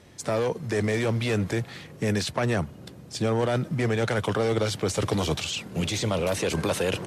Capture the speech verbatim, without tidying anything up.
Estado de Medio Ambiente en España. Señor Morán, bienvenido a Caracol Radio, gracias por estar con nosotros. Muchísimas gracias, un placer.